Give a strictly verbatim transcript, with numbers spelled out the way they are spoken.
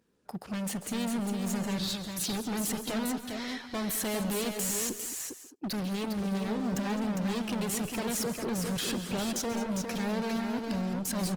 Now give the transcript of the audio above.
Ook mensen tegen die ze er misschien ook mensen kennen, want zij deed doorheen miljoen dagen, weken, deze kennis ook over planten, kruiden, uh, zelfs